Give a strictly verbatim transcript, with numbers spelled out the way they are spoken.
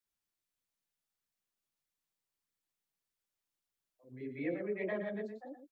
B A में भी data analysis है।